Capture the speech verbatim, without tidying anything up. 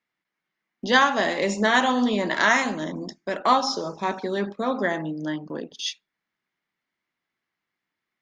Java is not only an island, but also a popular programming language.